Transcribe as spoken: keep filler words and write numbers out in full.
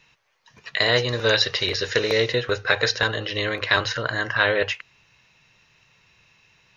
Air University is affiliated with Pakistan Engineering Council and Higher Education.